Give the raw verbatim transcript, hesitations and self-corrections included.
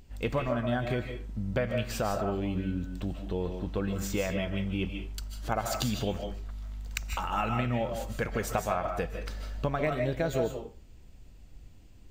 e poi non è neanche ben mixato il tutto, tutto l'insieme, quindi farà schifo, almeno per questa parte. Poi magari nel caso